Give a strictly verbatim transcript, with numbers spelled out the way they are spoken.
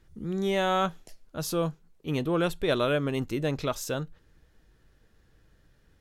Nja, alltså, inga dåliga spelare, men inte i den klassen.